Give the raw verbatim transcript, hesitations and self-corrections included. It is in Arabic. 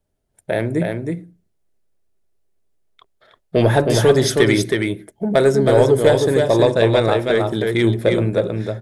فاهمني فاهمني. ومحدش راضي ومحدش راضي يشتريه. يشتريه. هما لازم هما يقعدوا لازم فيه يقعدوا عشان فيه عشان يطلعوا يطلعوا تقريبا تقريبا العفاريت اللي العفاريت فيه اللي فيه والكلام ده. والكلام ده.